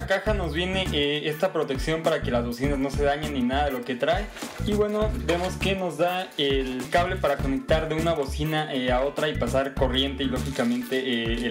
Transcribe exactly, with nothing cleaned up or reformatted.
caja nos viene eh, esta protección para que las bocinas no se dañen ni nada de lo que trae. Y bueno, vemos que nos da el cable para conectar de una bocina eh, a otra y pasar corriente y lógicamente eh,